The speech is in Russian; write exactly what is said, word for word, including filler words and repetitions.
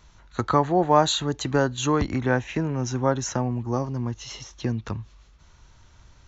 какого вашего тебя джой или афину называли самым главным ассистентом